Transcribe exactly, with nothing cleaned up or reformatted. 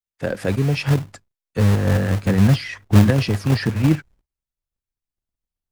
ف فجه مشهد آآ كان الناس كلّها شايفينه شرير